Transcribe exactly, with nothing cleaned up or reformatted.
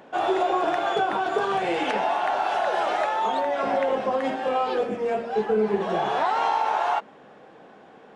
Ano yung mga pangitran na biniyak ko talaga dyan?